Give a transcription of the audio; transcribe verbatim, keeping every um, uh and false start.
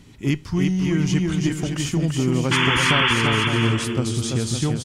Et puis, et puis euh, j'ai pris des fonctions de responsable de cette association.